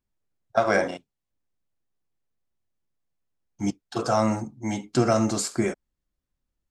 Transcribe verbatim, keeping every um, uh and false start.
名古屋にミッドタウン、ミッドランドスクエア。